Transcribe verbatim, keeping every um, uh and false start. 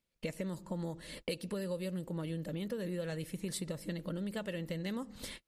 que hacemos como equipo de gobierno y como ayuntamiento debido a la difícil situación económica, pero entendemos